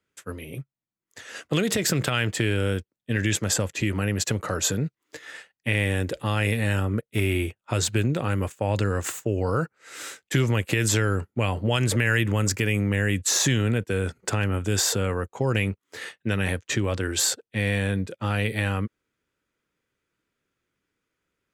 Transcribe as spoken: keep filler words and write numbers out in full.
for me. But let me take some time to introduce myself to you. My name is Tim Carson, and I am a husband. I'm a father of four. Two of my kids are, well, one's married, one's getting married soon at the time of this uh, recording. And then I have two others, and I am